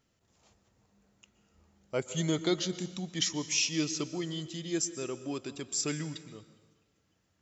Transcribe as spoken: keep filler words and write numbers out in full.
афина как же ты тупишь вообще с собой неинтересно работать абсолютно